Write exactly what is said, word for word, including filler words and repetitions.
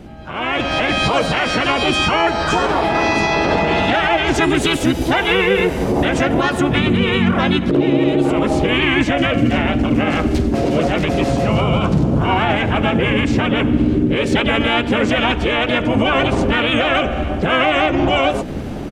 I take possession of this church! Yes, je vous ai soutenu, mais je dois obéir à l'Église aussi, je ne l'être. Vous avez question, I have a mission, et c'est de l'être, je la tiens des pouvoirs supérieurs de mon